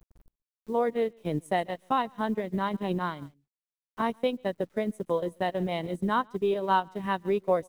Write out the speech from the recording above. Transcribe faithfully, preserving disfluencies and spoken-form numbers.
Lord Itkin said at five hundred ninety-nine. I think that the principle is that a man is not to be allowed to have recourse